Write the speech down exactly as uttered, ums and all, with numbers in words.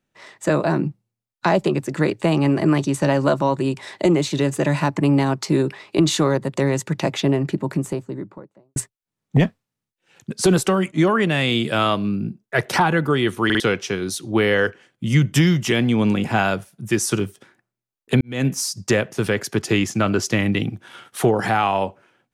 So um, I think it's a great thing. And, and like you said, I love all the initiatives that are happening now to ensure that there is protection and people can safely report things. Yeah. So, Nestor, you're in a um, a category of researchers where you do genuinely have this sort of immense depth of expertise and understanding for how